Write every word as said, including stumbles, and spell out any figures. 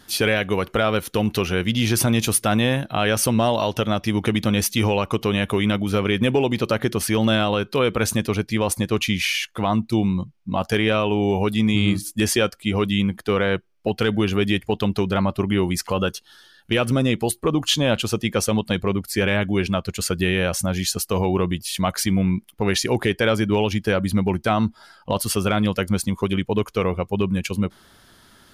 reagovať práve v tomto, že vidíš, že sa niečo stane a ja som mal alternatívu, keby to nestihol, ako to nejako inak uzavrieť. Nebolo by to takéto silné, ale to je presne to, že ty vlastne točíš kvantum materiálu, hodiny, mm. desiatky hodín, ktoré potrebuješ vedieť potom tou dramaturgiou vyskladať viac menej postprodukčne a čo sa týka samotnej produkcie, reaguješ na to, čo sa deje a snažíš sa z toho urobiť maximum. Povieš si, OK, teraz je dôležité, aby sme boli tam, Laco sa zranil, tak sme s ním chodili po doktoroch a podobne, čo sme